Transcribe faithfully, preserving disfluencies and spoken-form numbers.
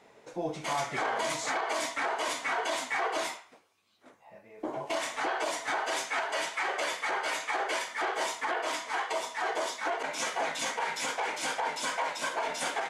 forty-five degrees. Heavier cock.